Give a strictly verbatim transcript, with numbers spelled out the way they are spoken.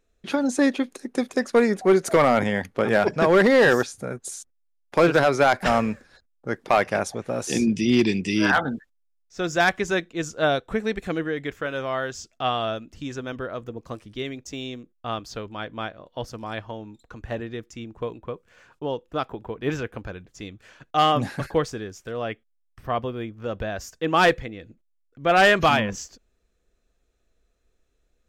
You trying to say Trip Detective Ticks? What, you, what is going on here? But yeah, no, we're here. We're, it's a pleasure to have Zach on the podcast with us. Indeed, indeed. So Zach is a is uh, quickly becoming a very good friend of ours. Um, he's a member of the McClunky Gaming team. Um, so my my also my home competitive team, quote unquote. Well, not quote unquote. It is a competitive team. Um, of course it is. They're like probably the best in my opinion, but I am biased.